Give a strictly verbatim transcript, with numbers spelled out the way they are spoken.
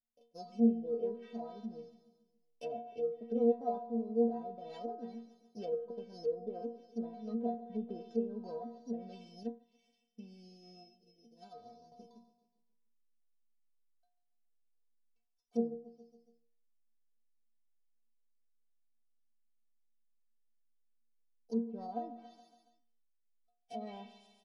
Horrível, eu choro muito. É, eu sempre me coloco no lugar dela, né? E aí eu fico pensando, meu Deus, né? Não quero perder quem eu gosto, né? Imagina. E. Não. Sim. O George é.